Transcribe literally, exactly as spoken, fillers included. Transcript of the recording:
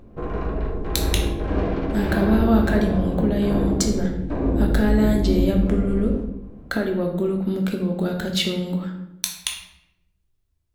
Akabaawo akali mu nkula y'omutima aka langi eya bbululu kali waggulu ku mukebe ogwa kacungwa.